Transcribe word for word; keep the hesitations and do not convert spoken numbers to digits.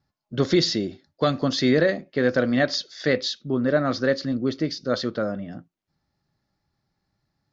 D'ofici, quan considere que determinats fets vulneren els drets lingüístics de la ciutadania.